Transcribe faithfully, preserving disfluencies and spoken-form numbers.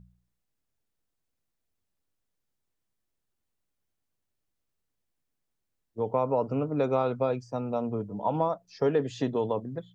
Yok abi, adını bile galiba ilk senden duydum. Ama şöyle bir şey de olabilir.